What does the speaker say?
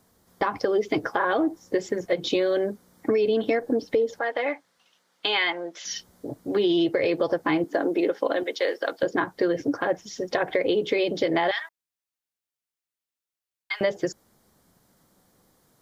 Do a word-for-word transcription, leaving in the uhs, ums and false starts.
Noctilucent clouds. This is a June reading here from Space Weather. And we were able to find some beautiful images of those noctilucent clouds. This is Doctor Adrian Janetta. And this is